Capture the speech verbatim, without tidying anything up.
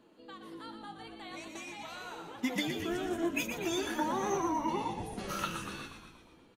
Hindi ba? Hindi ba?